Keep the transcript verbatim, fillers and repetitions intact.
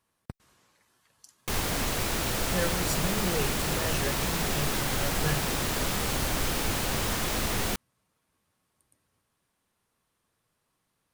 There was no way to measure anything on that level.